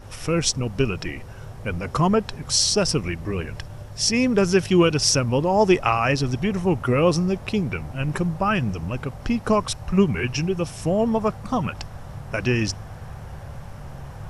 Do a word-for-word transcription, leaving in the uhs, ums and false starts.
first nobility, and the comet excessively brilliant. Seemed as if you had assembled all the eyes of the beautiful girls in the kingdom, and combined them like a peacock's plumage into the form of a comet. That is,